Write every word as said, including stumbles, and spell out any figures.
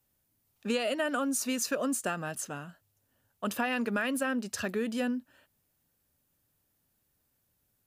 Wir erinnern uns, wie es für uns damals war und feiern gemeinsam die Tragödien